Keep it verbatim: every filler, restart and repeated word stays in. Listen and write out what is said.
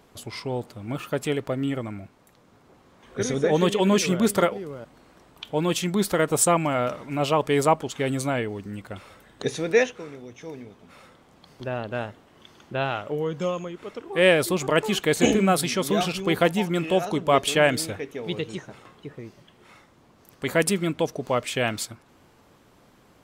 ушел-то? Мы же хотели по-мирному. Он, он очень быстро... Он очень быстро это самое нажал перезапуск, я не знаю его ника. СВДшка у него, что у него там? Да, да. Да. Ой, да, мои патроны. Э, слушай, братишка, если ты нас еще слышишь, приходи в ментовку и пообщаемся. Витя, тихо, тихо, Витя. Приходи в ментовку, пообщаемся.